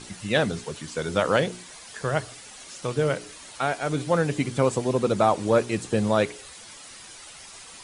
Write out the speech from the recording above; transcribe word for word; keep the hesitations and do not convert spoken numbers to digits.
P P M is what you said. Is that right? Correct. Still do it. I, I was wondering if you could tell us a little bit about what it's been like